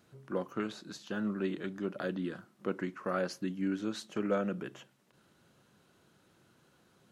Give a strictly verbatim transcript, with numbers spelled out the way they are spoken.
Blockers is generally a good idea, but requires the users to learn a bit.